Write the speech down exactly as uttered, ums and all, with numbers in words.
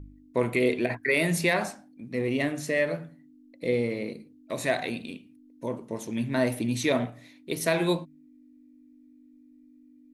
Porque las creencias deberían ser, eh, o sea, y- y por, por su misma definición, es algo